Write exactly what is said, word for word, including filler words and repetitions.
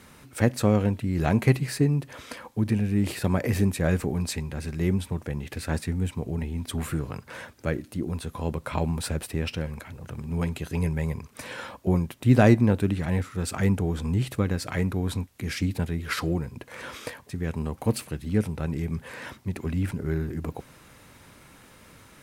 Fettsäuren, die langkettig sind und die natürlich, sagen wir, essentiell für uns sind, also lebensnotwendig. Das heißt, die müssen wir ohnehin zuführen, weil die unser Körper kaum selbst herstellen kann oder nur in geringen Mengen. Und die leiden natürlich eigentlich durch das Eindosen nicht, weil das Eindosen geschieht natürlich schonend. Sie werden nur kurz frittiert und dann eben mit Olivenöl übergossen.